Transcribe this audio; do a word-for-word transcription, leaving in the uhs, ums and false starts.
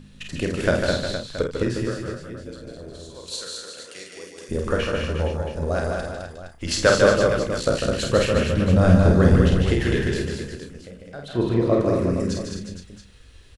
to give offense, but his hearing, the oppression of the moment, and laughed. He stepped up with such an expression of demoniacal rage and hatred. Absolutely ugly and insolent.